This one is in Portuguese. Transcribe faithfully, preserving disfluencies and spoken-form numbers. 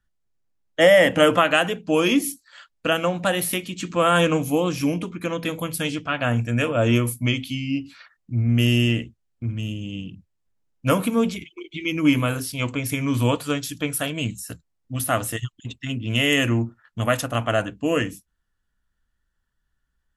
É, pra eu pagar depois, pra não parecer que, tipo, ah, eu não vou junto porque eu não tenho condições de pagar, entendeu? Aí eu meio que me, me... Não que meu dinheiro diminuir, mas assim, eu pensei nos outros antes de pensar em mim. Cê- Gustavo, você realmente tem dinheiro? Não vai te atrapalhar depois?